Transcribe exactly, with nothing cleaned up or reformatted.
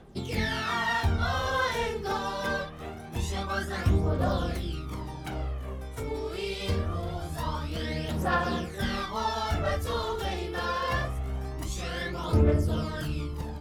گرما انگار میشه بازم خدایی تو این روزای تلخ غربت و غیبت میشه ما رضایی